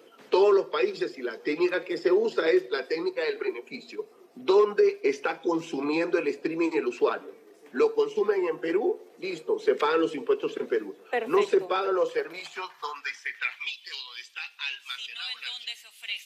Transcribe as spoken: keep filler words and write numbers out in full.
todos los países, y la técnica que se usa es la técnica del beneficio. ¿Dónde está consumiendo el streaming el usuario? Lo consumen en Perú, listo, se pagan los impuestos en Perú. Perfecto. No se pagan los servicios donde se transmite o donde está almacenado. Sino en donde se ofrece.